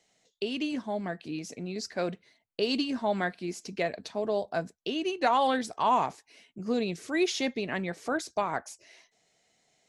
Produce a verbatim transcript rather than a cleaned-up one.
eighty Hallmarkies and use code eighty Hallmarkies to get a total of eighty dollars off, including free shipping on your first box.